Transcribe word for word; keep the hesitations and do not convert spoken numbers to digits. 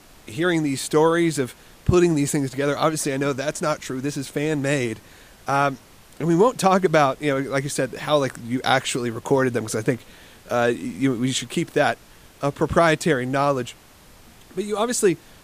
hearing these stories of putting these things together. Obviously, I know that's not true. This is fan-made. Um, and we won't talk about, you know, like you said, how like you actually recorded them, because I think uh, you, we should keep that uh, proprietary knowledge. But you obviously